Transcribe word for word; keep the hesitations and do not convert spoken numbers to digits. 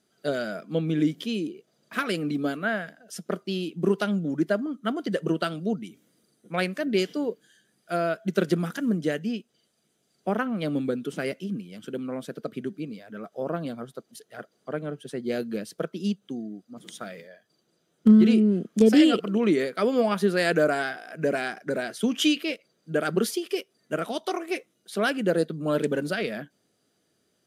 uh, memiliki hal yang dimana seperti berutang budi, namun, namun tidak berutang budi. Melainkan dia itu uh, diterjemahkan menjadi orang yang membantu saya ini, yang sudah menolong saya tetap hidup ini adalah orang yang harus tetap, orang yang harus saya jaga. Seperti itu maksud saya. Hmm, jadi, jadi saya nggak peduli ya. Kamu mau ngasih saya darah darah darah suci kek, darah bersih kek, darah kotor kek, selagi darah itu mengalir di badan saya,